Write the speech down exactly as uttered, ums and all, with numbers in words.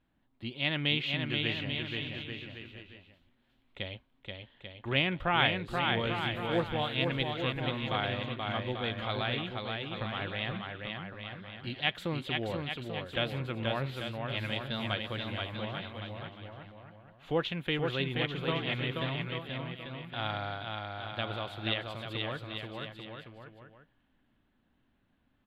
The animation, the animation division. division. Okay, okay, okay. Grand Prize, Grand Prize was the fourth wall animated short film by Mahbub Khalai from Iran. The Excellence Award, Dozens of North anime film by Koji Yamamoto. Fortune Favors Lady Nepomuceno anime film. Uh, that was also the Excellence Award.